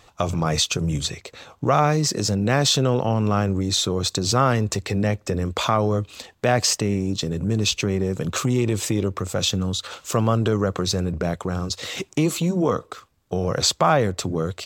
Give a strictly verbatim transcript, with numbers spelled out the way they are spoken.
of Maestro Music. Rise is a national online resource designed to connect and empower backstage and administrative and creative theater professionals from underrepresented backgrounds. If you work or aspire to work